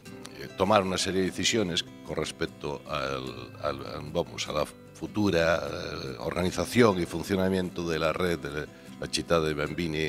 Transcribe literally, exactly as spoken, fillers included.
tomar una serie de decisiones con respecto al, al, vamos, a la futura eh, organización y funcionamiento de la red de la città de Bambini